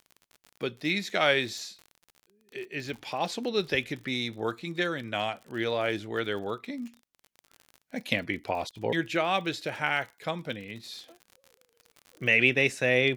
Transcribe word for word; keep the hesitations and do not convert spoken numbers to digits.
but these guys, is it possible that they could be working there and not realize where they're working? That can't be possible. Your job is to hack companies. Maybe they say